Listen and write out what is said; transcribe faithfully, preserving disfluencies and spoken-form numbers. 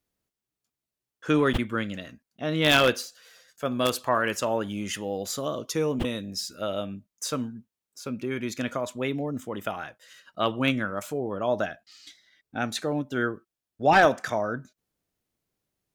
who are you bringing in? And, you know, it's, for the most part, it's all usual. So, oh, Tillman's, um, some some dude who's going to cost way more than forty-five, a winger, a forward, all that. I'm scrolling through wild card.